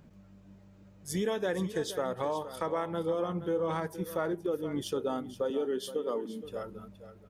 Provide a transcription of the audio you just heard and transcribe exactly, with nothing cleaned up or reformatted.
زیرا در این کشورها خبرنگاران به راحتی فریب داده می‌شدند و یا رشوه قبول می‌کردند.